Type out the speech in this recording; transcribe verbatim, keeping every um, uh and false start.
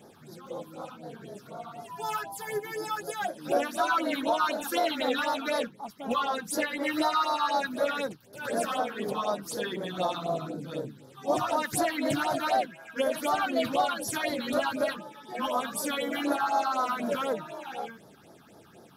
There's only one team in London. One team in London. There's only one team in London. One team in London. There's only one team in London. One team in London.